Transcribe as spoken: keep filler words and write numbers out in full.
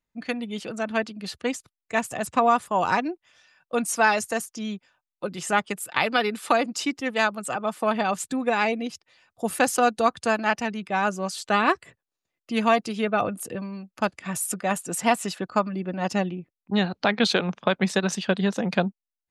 kündige ich unseren heutigen Gesprächsgast als Powerfrau an. Und zwar ist das die und ich sage jetzt einmal den vollen Titel, wir haben uns aber vorher aufs Du geeinigt, Professor Doktor Nathalie Garsos-Stark, die heute hier bei uns im Podcast zu Gast ist. Herzlich willkommen, liebe Nathalie. Ja, danke schön. Freut mich sehr, dass ich heute hier sein kann.